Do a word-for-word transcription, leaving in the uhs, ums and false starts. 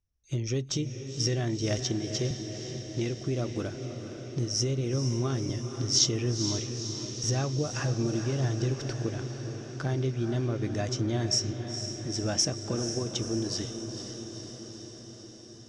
Enjoki z'erangi ya kinekye n'erikwiragura nizerera omu mwanya nizisherura ebimuri, zagwa aha bimuri by'erangi erikutukura kandi ebiine amababi ga kinyaatsi nizibaasa kukora obwoki bunuzi.